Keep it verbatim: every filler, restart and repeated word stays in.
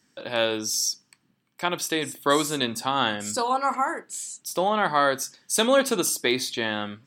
has kind of stayed frozen in time. Still in our hearts. Still in our hearts. Similar to the Space Jam